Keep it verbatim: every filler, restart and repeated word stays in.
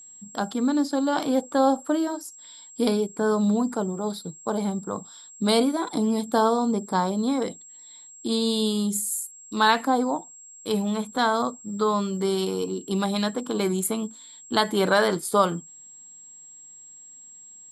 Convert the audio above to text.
Aquí en Venezuela hay estados fríos y hay estados muy calurosos. Por ejemplo, Mérida es un estado donde cae nieve y s- Maracaibo es un estado donde, imagínate que le dicen la Tierra del Sol.